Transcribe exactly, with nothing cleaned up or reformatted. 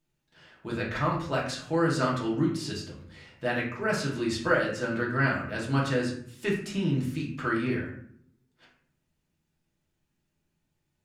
with a complex horizontal root system that aggressively spreads underground as much as fifteen feet per year.